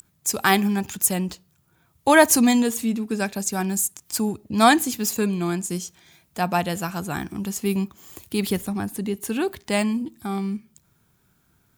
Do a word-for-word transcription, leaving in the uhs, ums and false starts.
zu hundert Prozent oder zumindest, wie du gesagt hast, Johannes, zu neunzig bis fünfundneunzig da bei der Sache sein. Und deswegen gebe ich jetzt nochmal zu dir zurück, denn ähm,